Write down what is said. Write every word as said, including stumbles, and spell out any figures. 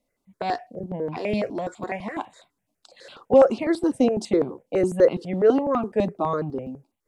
but mm-hmm. I love what I have. Well, here's the thing too, is that if you really want good bonding,